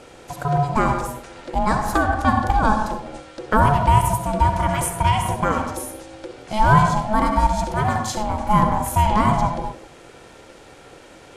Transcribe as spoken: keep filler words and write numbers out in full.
das comunidades, e não só no plano piloto. A Unibet se estendeu para mais três cidades. E hoje, moradores de Planaltina, Gama e Ceilândia